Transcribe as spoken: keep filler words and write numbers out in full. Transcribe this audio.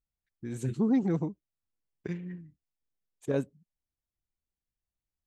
Uy, no. O sea,